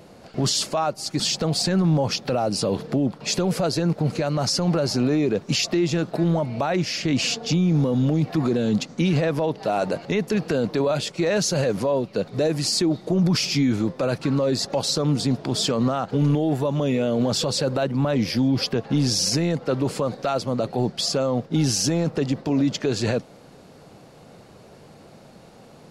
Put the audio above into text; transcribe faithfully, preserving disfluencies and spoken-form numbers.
Os fatos que estão sendo mostrados ao público estão fazendo com que a nação brasileira esteja com uma baixa estima muito grande e revoltada. Entretanto, eu acho que essa revolta deve ser o combustível para que nós possamos impulsionar um novo amanhã, uma sociedade mais justa, isenta do fantasma da corrupção, isenta de políticas de retorno.